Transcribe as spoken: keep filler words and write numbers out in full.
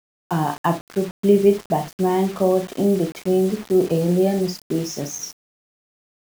uh, abruptly with Batman caught in between the two alien species.